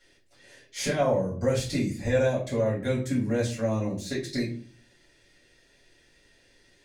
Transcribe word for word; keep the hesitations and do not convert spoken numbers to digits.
Shower, brush teeth, head out to our go-to restaurant on sixteenth.